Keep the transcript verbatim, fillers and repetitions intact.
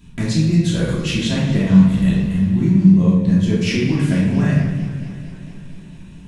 As he did so, she sank down in it and really looked as if she would faint away.